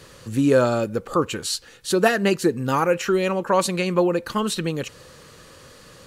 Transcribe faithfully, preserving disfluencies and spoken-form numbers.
via the purchase. So that makes it not a true Animal Crossing game, but when it comes to being a